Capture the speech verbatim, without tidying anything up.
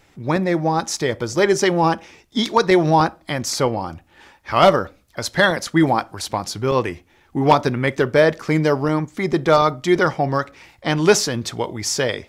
when they want, stay up as late as they want, eat what they want, and so on. However, as parents, we want responsibility. We want them to make their bed, clean their room, feed the dog, do their homework, and listen to what we say.